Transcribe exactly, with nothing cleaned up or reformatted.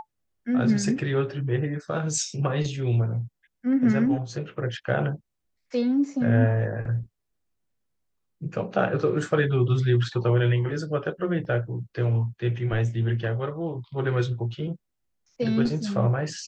Às vezes você Uhum, cria outro e-mail e faz mais de uma, né? Mas é uhum. bom sempre praticar, né? Sim, sim. Então tá, eu, tô- eu te falei do- dos livros que eu estava lendo em inglês, eu vou até aproveitar que eu tenho um tempinho mais livre aqui agora, eu vou, vou ler mais um pouquinho, e depois Sim, a gente se fala sim. mais.